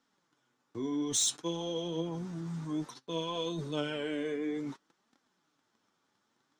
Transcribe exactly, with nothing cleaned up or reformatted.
who spoke the language